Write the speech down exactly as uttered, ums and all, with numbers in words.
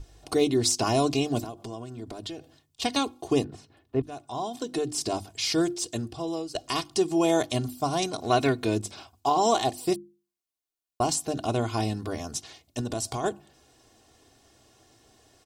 Upgrade your style game without blowing your budget? Check out Quince. They've got all the good stuff, shirts and polos, activewear, and fine leather goods, all at fifty percent less than other high-end brands. And the best part?